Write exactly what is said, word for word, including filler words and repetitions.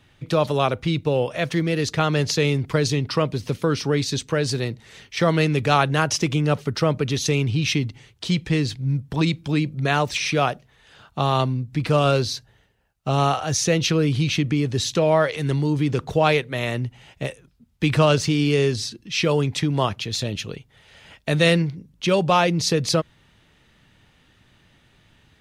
Kicked off a lot of people after he made his comments saying President Trump is the first racist president. Charlamagne the God not sticking up for Trump, but just saying he should keep his bleep bleep mouth shut um, because uh, essentially he should be the star in the movie The Quiet Man because he is showing too much, essentially. And then Joe Biden said something.